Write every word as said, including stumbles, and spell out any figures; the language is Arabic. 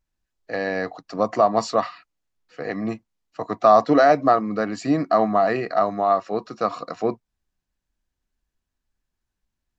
آه كنت بطلع مسرح، فاهمني؟ فكنت على طول قاعد مع المدرسين او مع ايه او مع في اوضه الخ- في أوضة